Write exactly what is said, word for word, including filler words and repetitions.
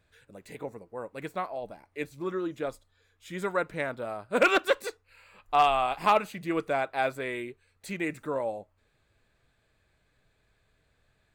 and like take over the world. Like, it's not all that. It's literally just she's a red panda. uh, how does she deal with that as a teenage girl?